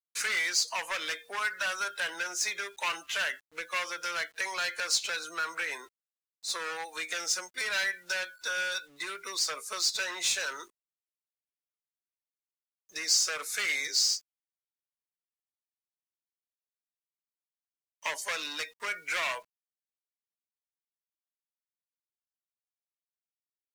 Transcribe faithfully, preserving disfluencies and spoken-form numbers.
phase of a liquid has a tendency to contract because it is acting like a stretch membrane. So we can simply write that uh, due to surface tension, the surface of a liquid drop